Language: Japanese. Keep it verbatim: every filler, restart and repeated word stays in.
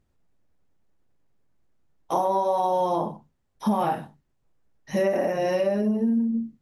ああ、はい。へえ。